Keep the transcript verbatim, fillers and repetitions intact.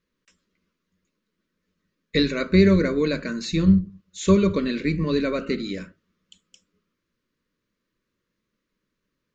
El rapero grabó la canción solo con el ritmo de la batería.